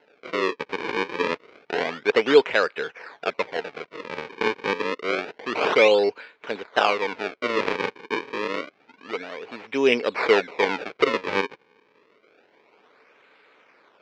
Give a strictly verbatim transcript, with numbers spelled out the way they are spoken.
with a real character at the head of it, who show tens of thousands of, you know, he's doing absurd things.